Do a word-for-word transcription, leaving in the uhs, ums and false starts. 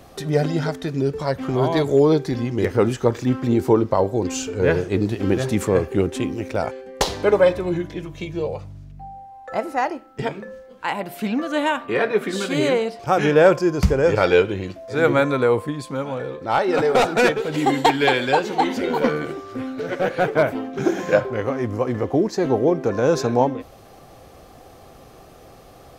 Vi har lige haft et nedbræk på noget, det råder det lige med. Jeg kan jo lige så godt lige blive få lidt baggrunds, ja. øh, inden, mens ja. de får gjort tingene klar. Ved du hvad, det var hyggeligt, du kiggede over. Er vi færdige? Ja. Ej, har du filmet det her? Ja, det er filmet Shit. det hele. Har vi lavet det, der skal laves? Vi har lavet det hele. Så er manden, der laver fis med mig, eller? Nej, jeg laver sådan set, fordi vi ville uh, lade så mye ting. Ja. I var gode til at gå rundt og lade som om,